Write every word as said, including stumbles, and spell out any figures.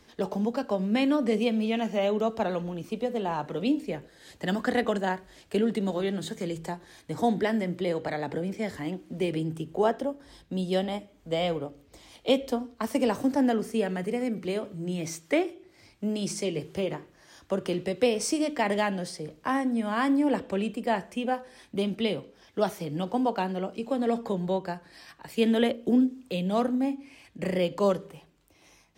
Los convoca con menos de diez millones de euros para los municipios de la provincia. Tenemos que recordar que el último gobierno socialista dejó un plan de empleo para la provincia de Jaén de veinticuatro millones de euros. Esto hace que la Junta de Andalucía en materia de empleo ni esté ni se le espera, porque el P P sigue cargándose año a año las políticas activas de empleo. Lo hace no convocándolos y cuando los convoca haciéndole un enorme recorte.